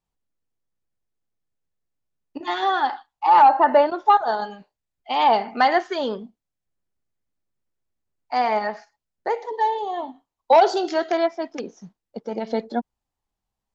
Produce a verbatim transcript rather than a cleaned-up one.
Não, é, eu acabei não falando. É, mas assim, é, eu também, é. Hoje em dia eu teria feito isso. Eu teria feito